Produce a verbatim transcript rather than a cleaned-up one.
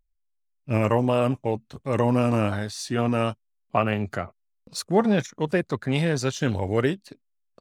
román od Ronana Hessiona Panenka. Skôr než o tejto knihe začnem hovoriť,